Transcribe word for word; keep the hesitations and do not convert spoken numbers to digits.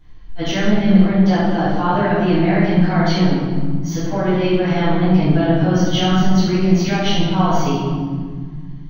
a German immigrant dubbed the father of the American cartoon, supported Abraham Lincoln but opposed Johnson's Reconstruction policy.